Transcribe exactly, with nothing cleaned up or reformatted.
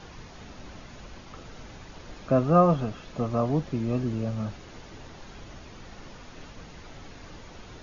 Сказал же, что зовут ее Лена.